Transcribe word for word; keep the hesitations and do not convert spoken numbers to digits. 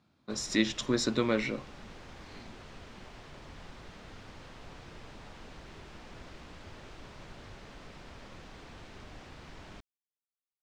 C'était, je trouvais ça dommage, genre.